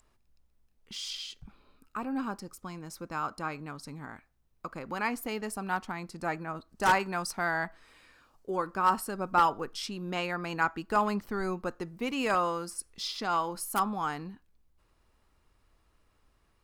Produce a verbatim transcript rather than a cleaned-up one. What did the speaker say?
sh- I don't know how to explain this without diagnosing her. Okay, when I say this, I'm not trying to diagnose diagnose her or gossip about what she may or may not be going through, but the videos show someone